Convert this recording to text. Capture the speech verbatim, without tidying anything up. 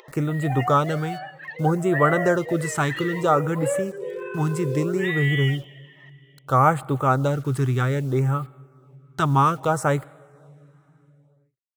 साइकिलुनि जी दुकान में मुंहिंजी वणंदड़ कुझ साइकिलुनि जा अघ ॾिसी मुंहिंजी दिलि ई वेही रही। काश दुकानदार कुझ रियायत ॾिए हा त मां का साइकिल